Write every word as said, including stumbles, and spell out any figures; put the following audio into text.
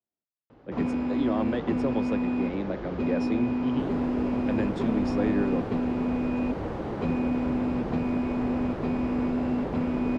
Like, it's, you know, I'm, it's almost like a game, like I'm guessing. Mm-hmm. And then two weeks later, they'll